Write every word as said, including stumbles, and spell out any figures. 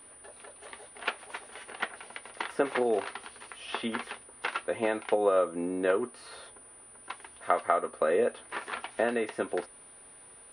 simple sheet, a handful of notes of how to play it, and a simple